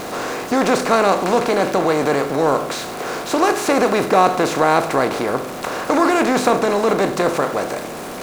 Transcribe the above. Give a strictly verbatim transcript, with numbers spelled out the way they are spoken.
You're just kind of looking at the way that it works. So let's say that we've got this raft right here, and we're going to do something a little bit different with it.